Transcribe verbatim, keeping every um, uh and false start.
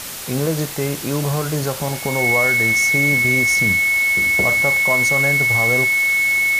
ইংরেজিতে ইউভালডি যখন কোনো ওয়ার্ডে সি ভি সি অর্থাৎ কনসোনেন্ট ভাওয়েল